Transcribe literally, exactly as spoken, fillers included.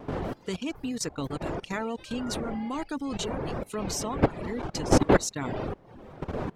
the hit musical about Carole King's remarkable journey from songwriter to superstar.